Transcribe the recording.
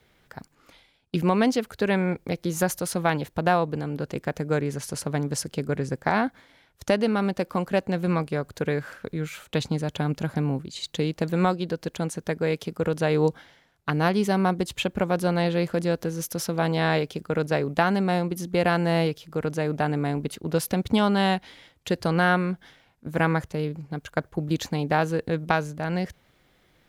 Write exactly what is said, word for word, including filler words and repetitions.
I w momencie, w którym jakieś zastosowanie wpadałoby nam do tej kategorii zastosowań wysokiego ryzyka, wtedy mamy te konkretne wymogi, o których już wcześniej zaczęłam trochę mówić. Czyli te wymogi dotyczące tego, jakiego rodzaju analiza ma być przeprowadzona, jeżeli chodzi o te zastosowania, jakiego rodzaju dane mają być zbierane, jakiego rodzaju dane mają być udostępnione, czy to nam w ramach tej na przykład publicznej bazy, bazy danych,